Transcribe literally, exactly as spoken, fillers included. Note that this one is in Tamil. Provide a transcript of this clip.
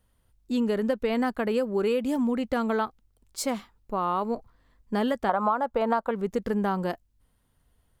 இங்க இருந்த பேனா கடைய ஒரேடியா மூடிட்டாங்களாம். ச்சே பாவம், நல்ல தரமான பேனாக்கள் வித்துட்டு இருந்தாங்க.